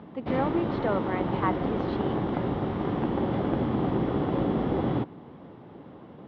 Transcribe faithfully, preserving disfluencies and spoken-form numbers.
The girl reached over and patted his cheek.